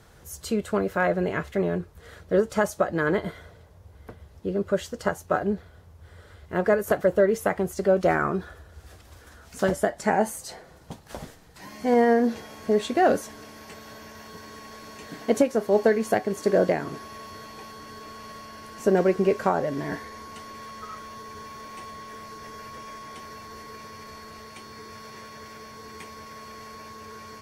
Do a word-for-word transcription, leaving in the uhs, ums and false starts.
It's two twenty-five in the afternoon. There's a test button on it. You can push the test button. And I've got it set for thirty seconds to go down. So I set test, and there she goes. It takes a full thirty seconds to go down, so nobody can get caught in there.